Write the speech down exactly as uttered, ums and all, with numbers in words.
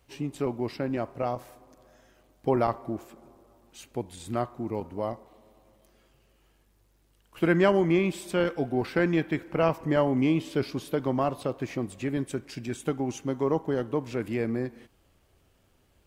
rocznicę ogłoszenia praw Polaków spod znaku Rodła, które miało miejsce, ogłoszenie tych praw miało miejsce szóstego marca tysiąc dziewięćset trzydziestego ósmego roku, jak dobrze wiemy.